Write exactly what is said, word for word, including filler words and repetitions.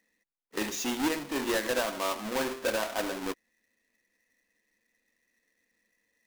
El siguiente diagrama muestra a las